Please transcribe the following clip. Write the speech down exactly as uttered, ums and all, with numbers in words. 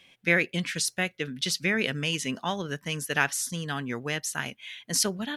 very introspective, just very amazing, all of the things that I've seen on your website. And so what I'd